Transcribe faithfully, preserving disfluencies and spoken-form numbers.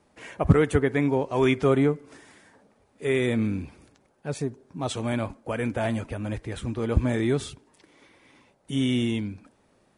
Aprovecho que tengo auditorio. Eh, hace más o menos cuarenta años que ando en este asunto de los medios y